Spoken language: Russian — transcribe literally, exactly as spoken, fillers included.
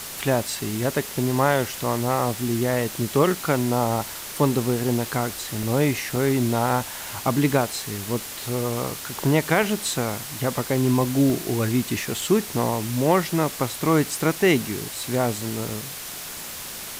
инфляции. Я так понимаю, что она влияет не только на фондовый рынок акций, но еще и на облигации. Вот, как мне кажется, я пока не могу уловить еще суть, но можно построить стратегию, связанную